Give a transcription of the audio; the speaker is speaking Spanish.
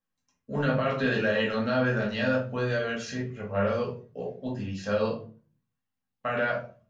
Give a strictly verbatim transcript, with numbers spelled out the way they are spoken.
Una parte de la aeronave dañada puede haberse reparado o utilizado para